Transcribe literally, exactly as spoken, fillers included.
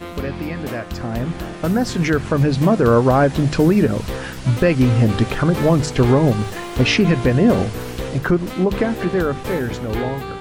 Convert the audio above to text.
But at the end of that time, a messenger from his mother arrived in Toledo, begging him to come at once to Rome, as she had been ill and could look after their affairs no longer.